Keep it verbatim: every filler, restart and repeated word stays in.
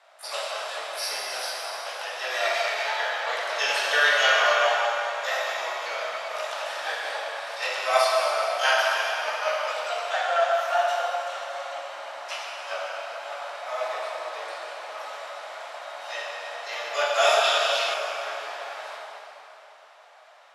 What does